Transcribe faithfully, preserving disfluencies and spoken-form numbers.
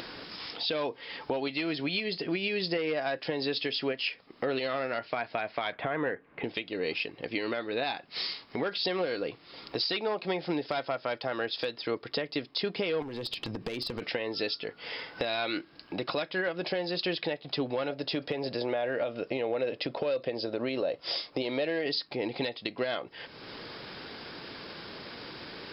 So what we do is we used we used a uh, transistor switch earlier on in our five five five timer configuration, if you remember that. It works similarly. The signal coming from the five five five timer is fed through a protective two K ohm resistor to the base of a transistor. Um, the collector of the transistor is connected to one of the two pins. It doesn't matter of the, you know one of the two coil pins of the relay. The emitter is connected to ground.